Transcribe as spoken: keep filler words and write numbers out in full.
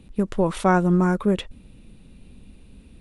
Your poor father, Margaret.